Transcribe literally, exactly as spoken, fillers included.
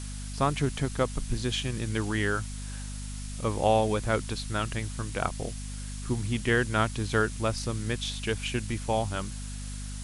Sancho took up a position in the rear of all without dismounting from Dapple, whom he dared not desert lest some mischief should befall him.